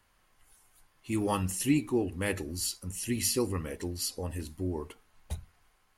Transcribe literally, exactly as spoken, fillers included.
He won three gold medals and three silver medals on his board.